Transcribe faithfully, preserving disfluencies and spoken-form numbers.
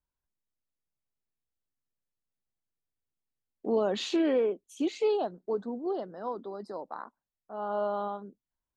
我是其实也我徒步也没有多久吧，呃，